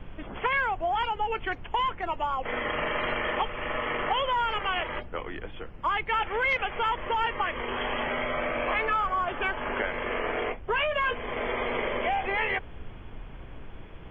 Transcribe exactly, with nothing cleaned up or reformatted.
It's terrible. I don't know what you're talking about. Oh, hold on a minute. Oh, yes, sir. I got Remus outside my... Hang on, Isaac. Okay. Remus!